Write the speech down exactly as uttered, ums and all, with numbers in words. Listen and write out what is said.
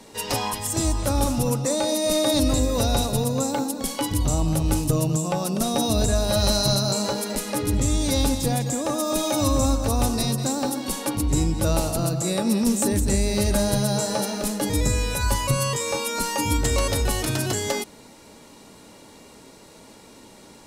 Sitamude nua oa amdom honora dieng cadu koneta tinta agem setera